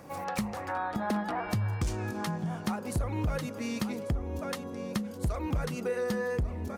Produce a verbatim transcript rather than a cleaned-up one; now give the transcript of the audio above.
I be somebody peeking, somebody peeking, somebody baby.